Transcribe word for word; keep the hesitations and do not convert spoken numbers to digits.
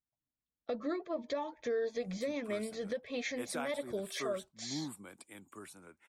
A group of doctors examined the patient's medical charts. It's actually the first movement in personhood.